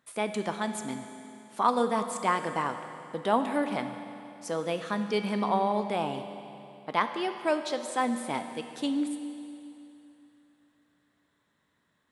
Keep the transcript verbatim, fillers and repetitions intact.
said to the huntsman, "Follow that stag about, but don't hurt him." So they hunted him all day. But at the approach of sunset, the king's